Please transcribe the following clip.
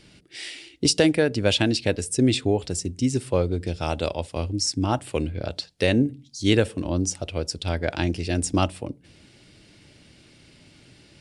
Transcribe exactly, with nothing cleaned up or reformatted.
Ich denke, die Wahrscheinlichkeit ist ziemlich hoch, dass ihr diese Folge gerade auf eurem Smartphone hört. Denn jeder von uns hat heutzutage eigentlich ein Smartphone.